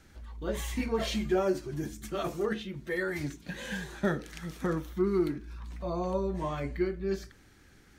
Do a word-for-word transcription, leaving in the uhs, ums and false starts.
Let's see what she does with this stuff, where she buries her, her food. Oh my goodness.